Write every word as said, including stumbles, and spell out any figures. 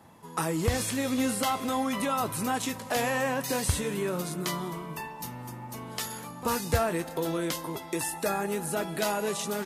А если внезапно уйдет, значит это серьезно. Подарит улыбку и станет загадочно.